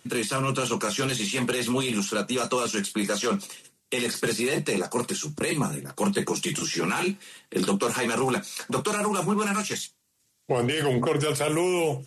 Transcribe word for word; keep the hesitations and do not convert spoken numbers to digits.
entrevistado en otras ocasiones y siempre es muy ilustrativa toda su explicación. El expresidente de la Corte Suprema, de la Corte Constitucional, el doctor Jaime Arrula. Doctor Arrula, muy buenas noches. Juan Diego, un cordial saludo